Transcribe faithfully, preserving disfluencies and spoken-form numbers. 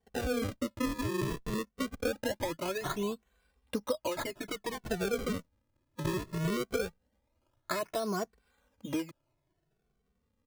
तुका अशें कितें तरी खबर आतां मात